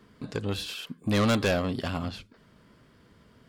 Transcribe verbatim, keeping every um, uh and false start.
Det du nævner der, jeg har